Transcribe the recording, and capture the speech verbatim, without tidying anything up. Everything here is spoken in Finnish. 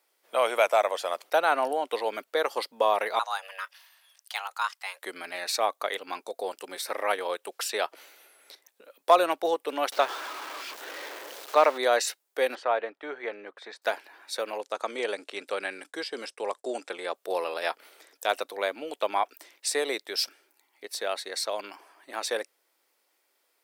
No hyvät arvosanat. Tänään on Luonto-Suomen perhosbaari avoimena kello kaksikymmentä saakka ilman kokoontumisrajoituksia. Paljon on puhuttu noista karviaispensaiden tyhjennyksistä. Se on ollut aika mielenkiintoinen kysymys tuolla kuuntelijapuolella ja täältä tulee muutama selitys. Itse asiassa on ihan selkeä.